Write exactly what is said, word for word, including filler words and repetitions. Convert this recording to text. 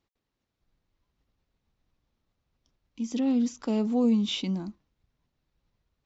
израильская воинщина